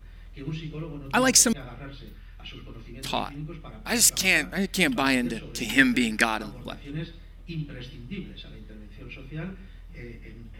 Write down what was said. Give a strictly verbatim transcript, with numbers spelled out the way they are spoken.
I like some taught. I just can't, I can't buy into to him being God in the flesh.